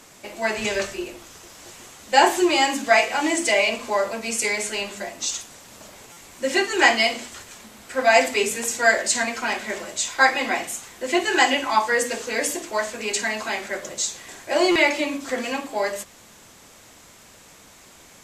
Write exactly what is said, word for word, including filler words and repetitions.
worthy of a fee. Thus, the man's right on his day in court would be seriously infringed. The Fifth Amendment provides basis for attorney-client privilege. Hartman writes, "The Fifth Amendment offers the clearest support for the attorney-client privilege. Early American criminal courts